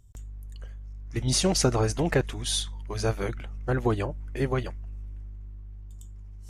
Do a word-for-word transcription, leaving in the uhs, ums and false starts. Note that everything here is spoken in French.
L'émission s'adresse donc à tous, aux aveugles, malvoyants et voyants.